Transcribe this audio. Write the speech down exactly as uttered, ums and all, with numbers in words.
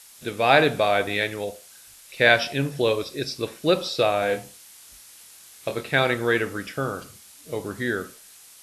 divided by the annual cash inflows. It's the flip side of accounting rate of return over here.